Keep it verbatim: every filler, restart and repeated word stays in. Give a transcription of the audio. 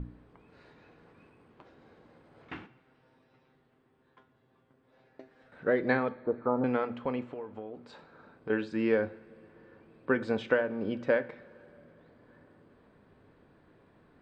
Right now it's running on twenty-four volts. There's the uh, Briggs and Stratton E-Tech.